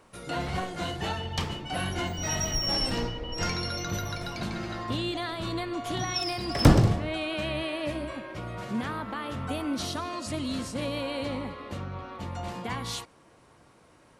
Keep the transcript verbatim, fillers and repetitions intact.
In einem kleinen Café, nah bei den Champs-Élysées, da